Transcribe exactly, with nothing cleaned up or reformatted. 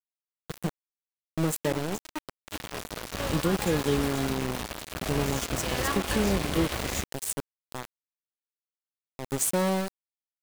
мастерство. И donc il y a eu des moments je faisais la sculpture, d'autres je faisais le dessin,